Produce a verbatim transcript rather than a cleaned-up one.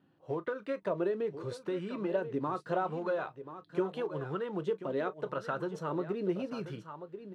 Hotel के कमरे में घुसते ही मेरा दिमाग खराब हो गया क्योंकि उन्होंने मुझे पर्याप्त प्रसाधन सामग्री नहीं दी थी।